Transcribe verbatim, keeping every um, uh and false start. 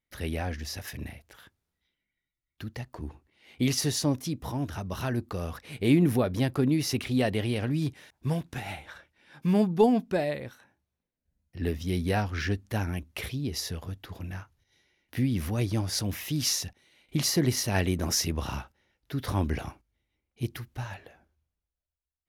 treillage de sa fenêtre. Tout à coup, il se sentit prendre à bras le corps, et une voix bien connue s'écria derrière lui « Mon père, mon bon père !» Le vieillard jeta un cri et se retourna. Puis, voyant son fils, il se laissa aller dans ses bras, tout tremblant et tout pâle.